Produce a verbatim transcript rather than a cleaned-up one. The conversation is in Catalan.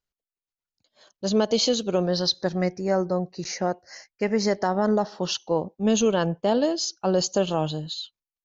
Les mateixes bromes es permetia el Don Quixot, que vegetava en la foscor, mesurant teles a les Tres Roses.